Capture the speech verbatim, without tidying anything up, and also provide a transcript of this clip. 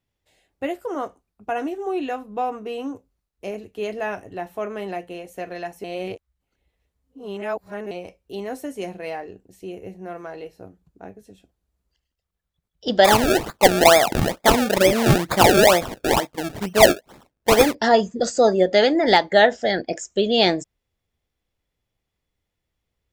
Pero es como, para mí es muy love bombing, el, que es la, la forma en la que se relaciona y no, y no sé si es real, si es normal eso, ¿va? ¿Qué sé yo? Y para mí, cuando están re enganchados al principio, te ven, ay, los odio, te venden la girlfriend experience